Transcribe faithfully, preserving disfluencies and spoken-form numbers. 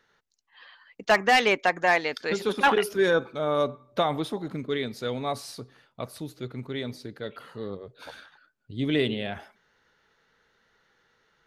и так далее, и так далее. То есть, это все следствие, там высокая конкуренция, а у нас отсутствие конкуренции как явление.